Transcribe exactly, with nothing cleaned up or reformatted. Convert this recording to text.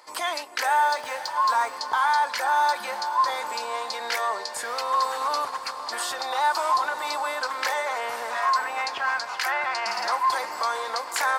Can't love you like I love you, baby, and you know it too. You should never wanna be with a man that really ain't trying to spend no paper, you no time.